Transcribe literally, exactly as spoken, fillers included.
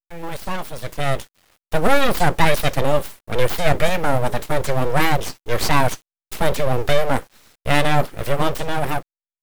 myself as a kid. The rules are basic enough. When you see a Beamer with a twenty-one red, you shout twenty-one Beamer. You know, if you want to know how